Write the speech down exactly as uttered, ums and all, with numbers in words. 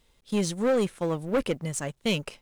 He is really full of wickedness, I think.